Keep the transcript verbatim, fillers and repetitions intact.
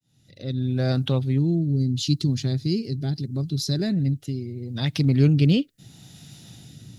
الانترفيو ومشيتي ومش عارف ايه، اتبعت لك برضه رسالة ان انت معاكي مليون جنيه.